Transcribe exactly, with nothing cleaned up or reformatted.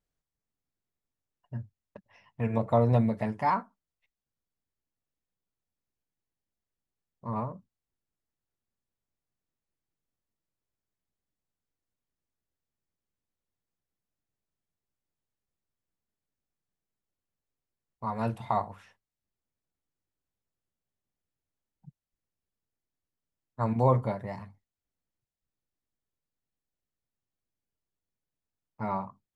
المكرونة المكلكعة. اه. وعملت حواوش. همبرجر يعني. اه.